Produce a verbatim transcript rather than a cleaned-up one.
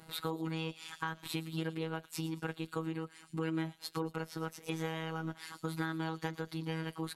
Evropskou unii a při výrobě vakcín proti covidu budeme spolupracovat s Izraelem, oznámil tento týden rakouský